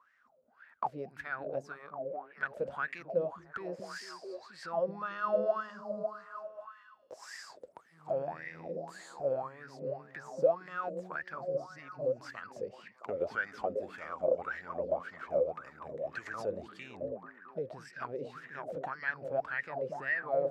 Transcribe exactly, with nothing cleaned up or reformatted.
Auf jeden Fall, also mein Vertrag geht noch bis Sommer bis Sommer zweitausendsiebenundzwanzig. Oh, das wären zwanzig Jahre, aber da hängen ja noch mal fünf Jahre dran. Du willst ja nicht gehen. Nee, das, aber ich kann meinen Vertrag ja nicht selber